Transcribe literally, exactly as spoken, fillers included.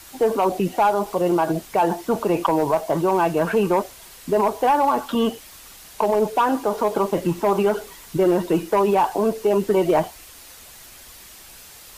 bautizados por el mariscal Sucre como batallón aguerridos, demostraron aquí, como en tantos otros episodios de nuestra historia, un temple de